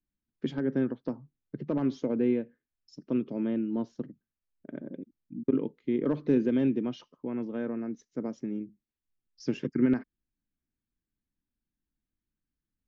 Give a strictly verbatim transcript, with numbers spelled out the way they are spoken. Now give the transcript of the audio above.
مفيش حاجة تانية رحتها. أكيد طبعا السعودية، سلطنة عمان، مصر، آه، دول أوكي. رحت زمان دمشق وأنا صغير وأنا عندي ست سبع سنين، بس مش فاكر منها.